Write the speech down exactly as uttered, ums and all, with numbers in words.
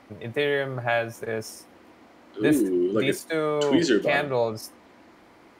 Ethereum has this, this Ooh, like these two candles.